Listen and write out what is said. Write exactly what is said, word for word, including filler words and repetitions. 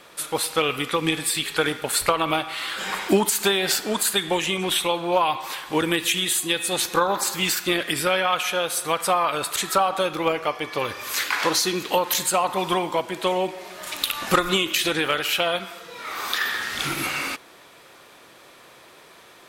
v postel v Litoměricích, který povstaneme úcty, z úcty k Božímu slovu a budeme číst něco z proroctví z knihy Izajáše z, z třicáté druhé kapitoly. Prosím o třicátou druhou kapitolu, první čtyři verše.